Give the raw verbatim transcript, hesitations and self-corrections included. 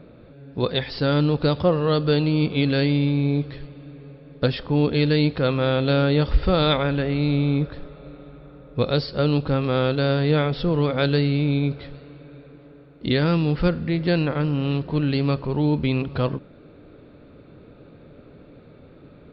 وإحسانك قربني إليك، أشكو إليك ما لا يخفى عليك، وأسألك ما لا يعسر عليك. يا مفرجا عن كل مكروب كرب